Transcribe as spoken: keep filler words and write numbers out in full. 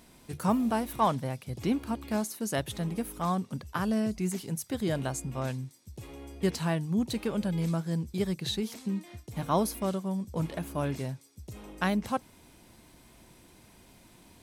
Willkommen bei Frauenwerke, dem Podcast für selbstständige Frauen und alle, die sich inspirieren lassen wollen. Hier teilen mutige Unternehmerinnen ihre Geschichten, Herausforderungen und Erfolge. Ein Podcast